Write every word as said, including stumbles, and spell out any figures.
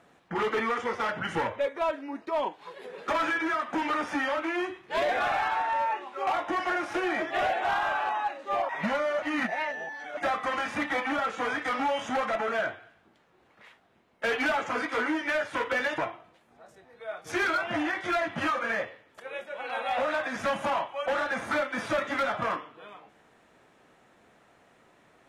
Pour le Béninois, ça va être plus fort. Dégage, mouton. Quand je dis à Koumressi, on dit dégage. À Koumressi. Dégage. Dieu dit à Koumressi que Dieu a choisi que nous on soit Gabonais. Et Dieu a choisi que lui naisse au Bénin. Si le pays qu'il a pillé au Bénin, on a des enfants, on a des frères, des soeurs qui veulent apprendre.